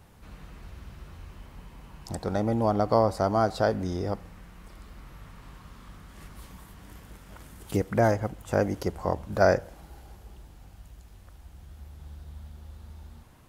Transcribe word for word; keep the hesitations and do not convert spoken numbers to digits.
ตัวไหนไม่นวลแล้วก็สามารถใช้หวีครับเก็บได้ครับใช้หวีเก็บขอบได้